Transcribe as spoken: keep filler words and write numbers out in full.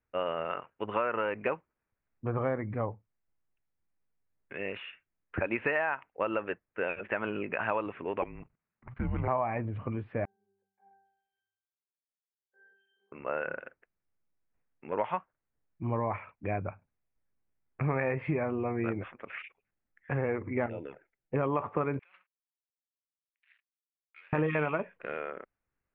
آه بتغير الجو. بتغير الجو. ماشي. تخليه ساقع ولا بت... بتعمل الهواء اللي في الأوضة عموما؟ الهواء عادي يدخل الساعة. م- مروحة. مروحة جدع. ماشي يلا لا بينا. تفضل. يلا. يلا. يلا اختار انت. هل هي انا بس؟ آه